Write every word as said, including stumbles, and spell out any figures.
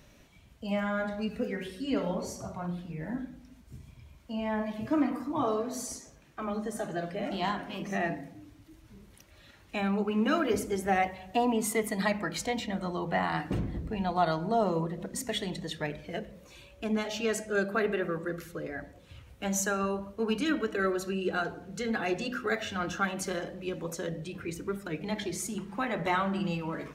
And we put your heels up on here. And if you come in close, I'm gonna lift this up, is that okay? Yeah, thanks. Okay. And what we notice is that Amy sits in hyperextension of the low back, putting a lot of load, especially into this right hip, and that she has uh, quite a bit of a rib flare. And so what we did with her was we uh, did an I D correction on trying to be able to decrease the rib flare. You can actually see quite a bounding aortic